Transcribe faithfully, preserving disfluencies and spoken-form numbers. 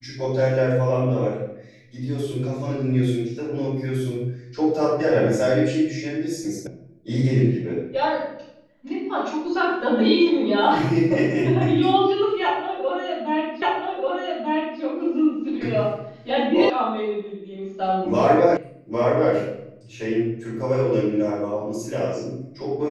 Küçük oteller falan da var. Gidiyorsun, kafanı dinliyorsun, kitabını okuyorsun. Çok tatlı yerler. Mesela öyle bir şey düşünebilirsin sen. İyi gelir gibi. Yani Nepal çok uzakta değil mi ya? Yolculuk yapmak oraya belki yapmak oraya belki çok uzun sürüyor. Ya direkt an benim bildiğim Var İstanbul'dan. var. Var var. Şeyin Türk Hava Yolları'nın galiba alması lazım. Çok